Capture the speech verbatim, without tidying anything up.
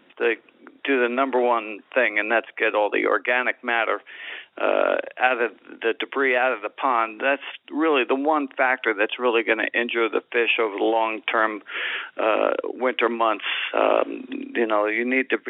to do the number one thing, and that's get all the organic matter uh, out of the debris out of the pond. That's really the one factor that's really going to injure the fish over the long-term uh, winter months. Um, you know, you need to